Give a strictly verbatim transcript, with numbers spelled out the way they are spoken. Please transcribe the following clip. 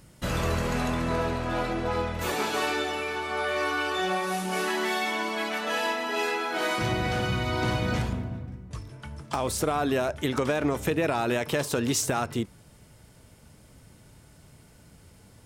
Australia, il governo federale ha chiesto agli stati